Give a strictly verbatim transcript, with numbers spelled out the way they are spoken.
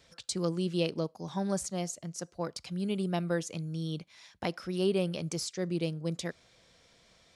to alleviate local homelessness and support community members in need by creating and distributing winter